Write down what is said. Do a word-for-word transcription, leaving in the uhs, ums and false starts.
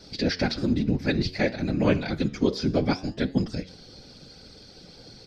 Berichterstatterin die Notwendigkeit einer neuen Agentur zur Überwachung der Grundrechte.